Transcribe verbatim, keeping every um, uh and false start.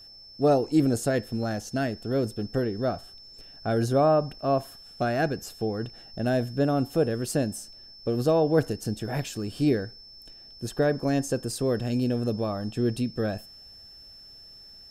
Well, even aside from last night, the road's been pretty rough. I was robbed off by Abbotsford, and I've been on foot ever since. But it was all worth it since you're actually here." The scribe glanced at the sword hanging over the bar and drew a deep breath.